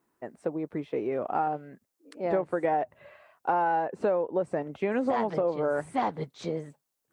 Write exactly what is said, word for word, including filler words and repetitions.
So we appreciate you. Um, yes. Don't forget. Uh, so listen, June is Savages, almost over. Savages.